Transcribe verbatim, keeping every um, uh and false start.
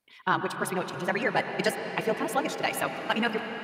um, which of course we know it changes every year, but it just, I feel kind of sluggish today. So let me know if you're